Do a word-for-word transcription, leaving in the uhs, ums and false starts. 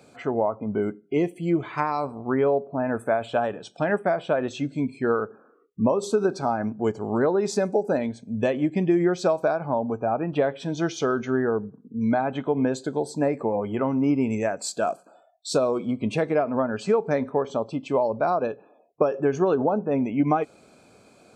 walking boot if you have real plantar fasciitis. Plantar fasciitis you can cure most of the time with really simple things that you can do yourself at home without injections or surgery or magical mystical snake oil. You don't need any of that stuff. So you can check it out in the Runner's Heel Pain course, and I'll teach you all about it. But there's really one thing that you might